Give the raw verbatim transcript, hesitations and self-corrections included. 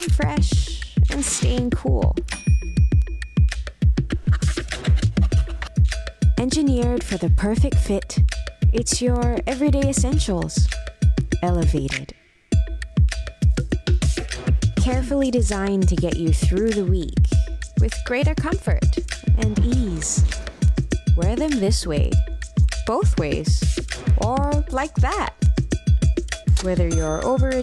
fresh, and staying cool. Engineered for the perfect fit, it's your everyday essentials, elevated. Carefully designed to get you through the week with greater comfort and ease. Wear them this way, both ways, or like that. Whether you're overachieving